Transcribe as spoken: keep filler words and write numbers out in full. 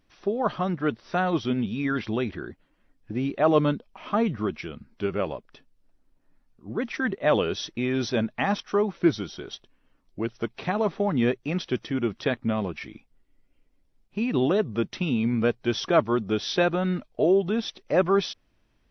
Four hundred thousand years later, the element hydrogen developed. Richard Ellis is an astrophysicist with the California Institute of Technology. He led the team that discovered the seven oldest ever